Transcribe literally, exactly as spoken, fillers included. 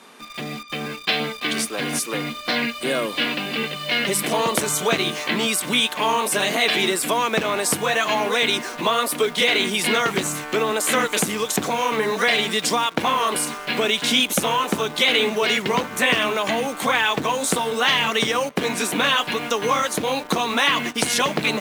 Just let it slip. Yo. His palms are sweaty, knees weak, arms are heavy. There's vomit on his sweater already. Mom's spaghetti, he's nervous, but on the surface he looks calm and ready to drop bombs. But he keeps on forgetting what he wrote down. The whole crowd goes so loud, he opens his mouth, but the words won't come out. He's choking.